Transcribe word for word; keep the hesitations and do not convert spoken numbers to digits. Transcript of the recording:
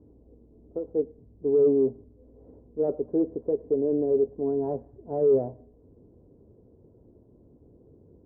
perfect the way you brought the crucifixion in there this morning. I, I, uh,